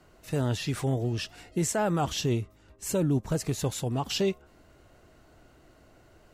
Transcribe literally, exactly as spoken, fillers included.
fait un chiffon rouge. Et ça a marché. Seul ou presque sur son marché.